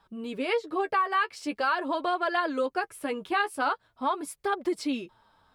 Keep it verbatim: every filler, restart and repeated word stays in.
निवेश घोटालाक शिकार होबयवला लोकक सङ्ख्यासँ हम स्तब्ध छी।